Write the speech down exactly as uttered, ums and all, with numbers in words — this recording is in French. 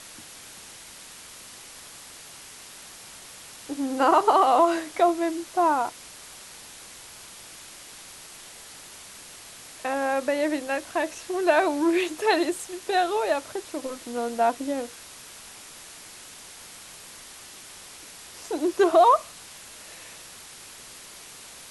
Non, quand même pas. Euh, bah, il y avait une attraction là où t'allais super haut et après tu revenais en arrière. Non?